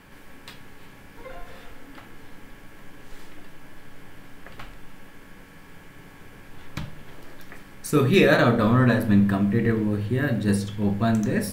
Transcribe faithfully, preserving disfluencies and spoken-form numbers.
So here our download has been completed over here. Just open this.